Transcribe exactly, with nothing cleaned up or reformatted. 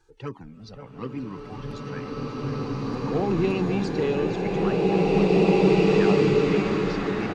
The tokens of a roving reporter's trade. All hearing these tales which might be